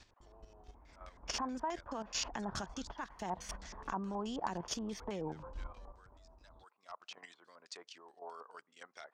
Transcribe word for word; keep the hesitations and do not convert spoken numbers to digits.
Llanfair pwll yn achosi trafferth a mwy ar y llif byw. Opportunities are going to take you or, or the impact